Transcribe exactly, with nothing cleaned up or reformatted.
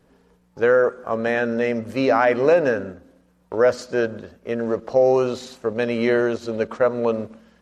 There, a man named V I Lenin rested in repose for many years in the Kremlin